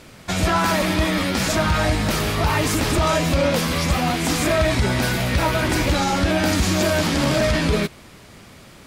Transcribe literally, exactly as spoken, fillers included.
Sein Schein, weiße Teufel, schwarze Seele, aber die gar nicht